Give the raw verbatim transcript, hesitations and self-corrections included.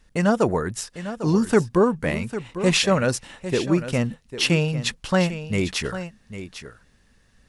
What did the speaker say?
In other words, In other Luther, words Burbank Luther Burbank has shown us has that shown we can, that change, we can plant, change nature. plant nature.